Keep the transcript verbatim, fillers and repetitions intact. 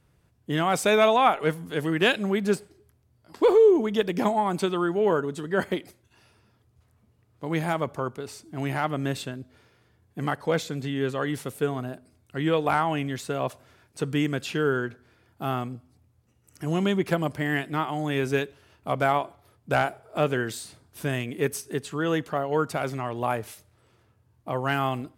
You know, I say that a lot. If if we didn't, we just, woohoo, we get to go on to the reward, which would be great. But we have a purpose and we have a mission. And my question to you is, are you fulfilling it? Are you allowing yourself to be matured? Um, and when we become a parent, not only is it about that others thing, it's it's really prioritizing our life around